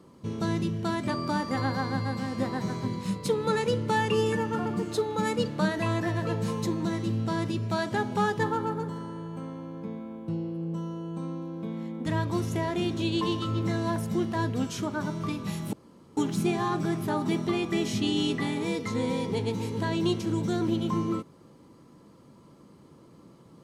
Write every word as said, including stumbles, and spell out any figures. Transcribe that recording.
Dragostea regină asculta dulci șoapte, fulgi se agățau de plete și de gene, tainici rugămini